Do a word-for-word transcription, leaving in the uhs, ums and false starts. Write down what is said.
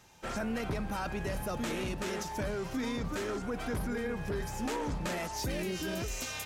전 내겐 밥이 됐어 baby. It's very real with these lyrics. Mad Jesus.